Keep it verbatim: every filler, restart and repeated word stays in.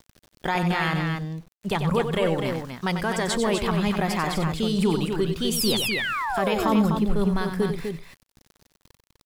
รายงานอย่างรวดเร็วเนี่ยมันก็จะช่วยทำให้ประชาชนที่อยู่ในพื้นที่เสี่ยงเขาได้ข้อมูลที่เพิ่มมากขึ้น